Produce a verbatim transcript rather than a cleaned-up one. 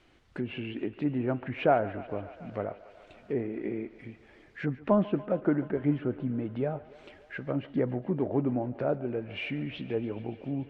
que c'était des gens plus sages, quoi. Voilà. Et, et, et je ne pense pas que le péril soit immédiat. Je pense qu'il y a beaucoup de rodomontades là-dessus, c'est-à-dire beaucoup